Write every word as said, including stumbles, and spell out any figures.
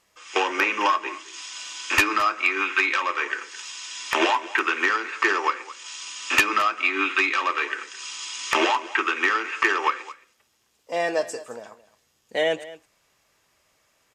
or main lobby. Do not use the elevator. Walk to the nearest stairway. Do not use the elevator. Walk to the nearest stairway. And that's it for now. And...